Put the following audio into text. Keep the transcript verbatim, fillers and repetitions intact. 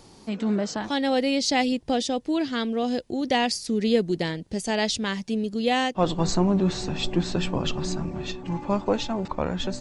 میدون بشن. خانواده شهید پاشاپور همراه او در سوریه بودند. پسرش مهدی میگوید حاج قاسمو دوست داشت، دوست داشت با حاج قاسم باشه. رو پای خودش هم کاراش